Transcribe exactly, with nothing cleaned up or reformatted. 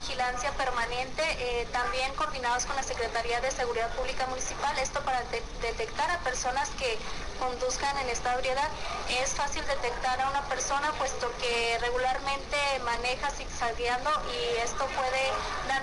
Vigilancia permanente, eh, también coordinados con la Secretaría de Seguridad Pública Municipal, esto para de detectar a personas que conduzcan en estado de ebriedad. Es fácil detectar a una persona puesto que regularmente maneja zigzagueando y esto puede dar